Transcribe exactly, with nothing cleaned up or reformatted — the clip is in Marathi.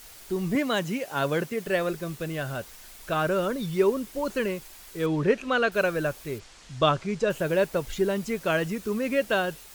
तुम्ही माझी आवडती ट्रॅव्हल कंपनी आहात, कारण येऊन पोचणे एवढेच मला करावे लागते. बाकीच्या सगळ्या तपशिलांची काळजी तुम्ही घेताच.